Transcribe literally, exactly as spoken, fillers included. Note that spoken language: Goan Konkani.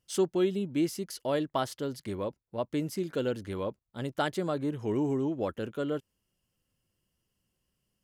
सो पयलीं बेसिक्स ऑयल पास्टल्स घेवप वा पेन्सिल कलर्स घेवप आनी ताचे मागीर हळू हळू वॉटर कलर